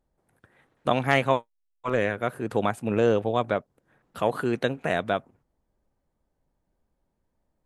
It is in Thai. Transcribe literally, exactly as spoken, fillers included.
ต้องให้เขาเลยก็คือโทมัสมุลเลอร์เพราะว่าแบบเขาคือตั้งแต่แบบ